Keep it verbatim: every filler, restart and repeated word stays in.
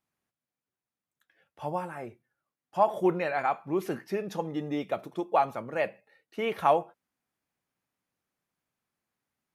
เพราะว่าอะไร เพราะคุณเนี่ยนะครับรู้สึกชื่นชมยินดีกับทุกๆความสำเร็จที่เขา